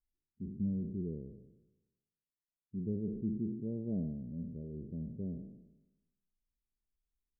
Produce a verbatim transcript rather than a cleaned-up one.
знаете, даже существование этого конца